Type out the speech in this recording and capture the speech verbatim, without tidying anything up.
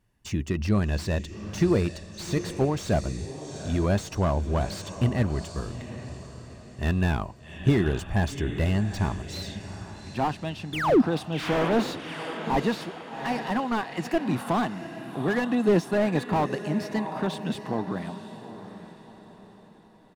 you to join us at two eight six four seven U S twelve West in Edwardsburg. And now, here is Pastor Dan Thomas. Josh mentioned being a Christmas service. I just, I, I don't know, it's going to be fun. We're going to do this thing. It's called the Instant Christmas Program.